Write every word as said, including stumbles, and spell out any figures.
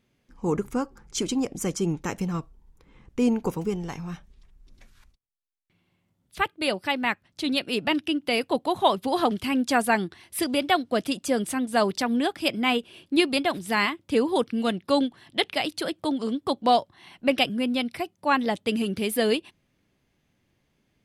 Hồ Đức Phước chịu trách nhiệm giải trình tại phiên họp. Tin của phóng viên Lại Hoa. Phát biểu khai mạc, chủ nhiệm Ủy ban Kinh tế của Quốc hội Vũ Hồng Thanh cho rằng sự biến động của thị trường xăng dầu trong nước hiện nay như biến động giá, thiếu hụt nguồn cung, đứt gãy chuỗi cung ứng cục bộ. Bên cạnh nguyên nhân khách quan là tình hình thế giới,